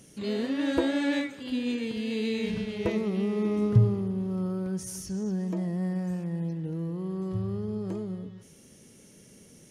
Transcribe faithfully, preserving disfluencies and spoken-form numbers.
सुन लो